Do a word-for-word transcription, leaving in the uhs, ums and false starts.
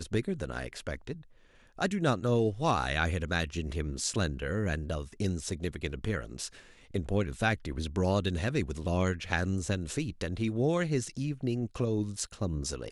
was bigger than I expected. I do not know why I had imagined him slender and of insignificant appearance. In point of fact, he was broad and heavy, with large hands and feet, and he wore his evening clothes clumsily.